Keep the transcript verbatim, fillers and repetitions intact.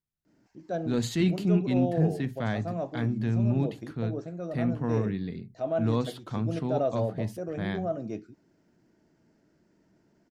The il단 shaking 기본적으로 뭐 intensified 자상하고 and 이성은 뭐 돼 있다고 Mudkut 생각은 하는데 temporarily 다만 이제 lost 자기 기분에 control 따라서 of his 멋대로 plan. 행동하는 게 그